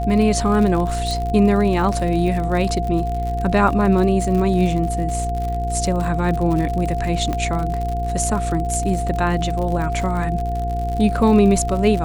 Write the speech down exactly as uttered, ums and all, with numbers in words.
Many a time and oft, in the Rialto you have rated me, about my monies and my usances. Still have I borne it with a patient shrug, for sufferance is the badge of all our tribe. You call me misbeliever,